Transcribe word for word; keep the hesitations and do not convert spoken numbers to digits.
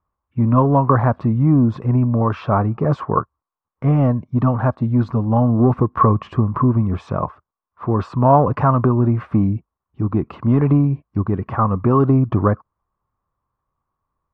You no longer have to use any more shoddy guesswork, and you don't have to use the lone wolf approach to improving yourself. For a small accountability fee, you'll get community, you'll get accountability directly